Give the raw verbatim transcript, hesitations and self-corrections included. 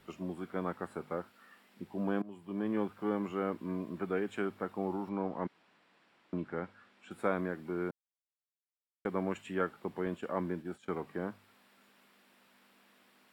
też muzykę na kasetach i ku mojemu zdumieniu odkryłem, że wydajecie taką różną ambient przy całym jakby świadomości, jak to pojęcie ambient jest szerokie.